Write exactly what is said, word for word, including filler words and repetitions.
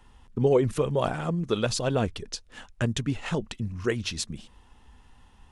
The more infirm I am, the less I like it, and to be helped enrages me.